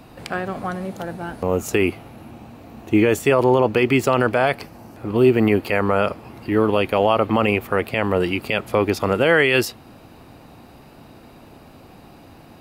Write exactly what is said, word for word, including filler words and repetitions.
I don't want any part of that. Well, let's see. Do you guys see all the little babies on her back? I believe in you, camera. You're like a lot of money for a camera that you can't focus on it. There he is.